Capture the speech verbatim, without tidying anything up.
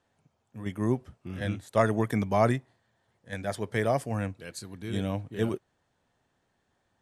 regroup, mm-hmm. and started working the body, and that's what paid off for him. That's it. Would do. You know, yeah. it would.